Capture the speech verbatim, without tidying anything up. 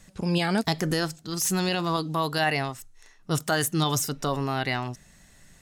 промяна. А къде се намира в България в, в тази нова световна реалност?